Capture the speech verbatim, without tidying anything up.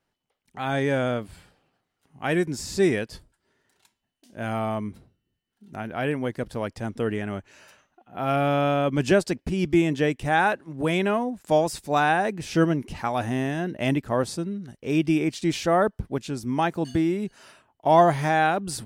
I uh, I didn't see it. Um, I, I didn't wake up till like ten thirty anyway. Uh, Majestic P, B and J Cat, Wayno, False Flag, Sherman Callahan, Andy Carson, A D H D Sharp, which is Michael B, R Habs,